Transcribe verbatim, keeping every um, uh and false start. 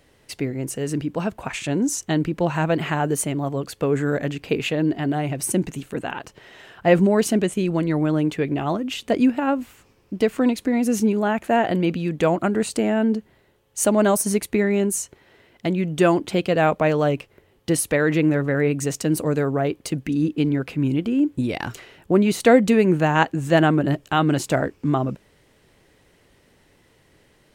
experiences, and people have questions, and people haven't had the same level of exposure or education, and I have sympathy for that. I have more sympathy when you're willing to acknowledge that you have different experiences and you lack that, and maybe you don't understand someone else's experience, and you don't take it out by like disparaging their very existence or their right to be in your community. Yeah. When you start doing that, then I'm gonna I'm gonna start mama